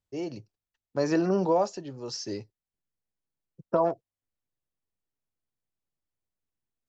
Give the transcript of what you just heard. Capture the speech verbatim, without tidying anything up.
dele, mas ele não gosta de você. Então,